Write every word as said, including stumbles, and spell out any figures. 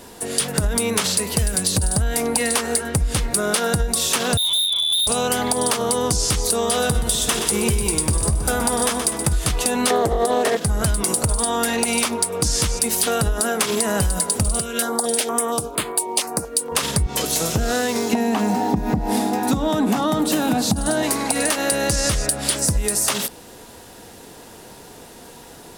همین شکر شنگه من شبارمو تو هم شدیم و همو کنار هم کاملیم میفهمی احوالمو با تو رنگه دنیام چه قشنگه سیاسی